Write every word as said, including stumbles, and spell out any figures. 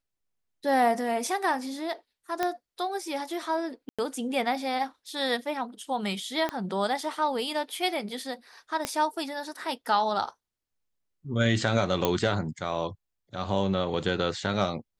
对对，香港其实它的东西，它就它的旅游景点那些是非常不错，美食也很多，但是它唯一的缺点就是它的消费真的是太高了。因为香港的楼价很高，然后呢，我觉得香港